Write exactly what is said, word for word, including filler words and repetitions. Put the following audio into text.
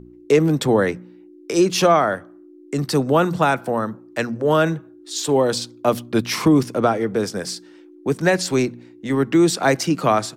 inventory, H R into one platform and one source of the truth about your business. With NetSuite, you reduce I T costs